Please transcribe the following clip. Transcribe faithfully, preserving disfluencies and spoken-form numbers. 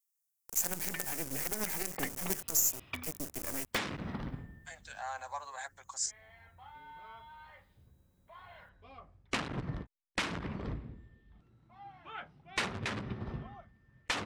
بس انا بحب الحاجات دي، بحب انا الحاجات دي، بحب القصه، حكايه الاماكن. انت انا برضو بحب القصه.